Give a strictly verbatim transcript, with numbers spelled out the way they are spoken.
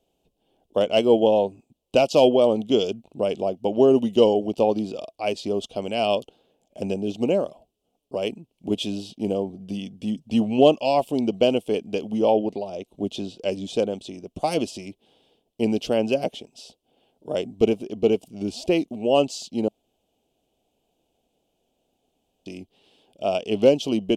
right? I go, well, that's all well and good, right? Like, but where do we go with all these I C Os coming out? And then there's Monero, right? Which is, you know, the, the, the one offering the benefit that we all would like, which is, as you said, M C, the privacy in the transactions, right? But if, but if the state wants, you know, uh, eventually Bitcoin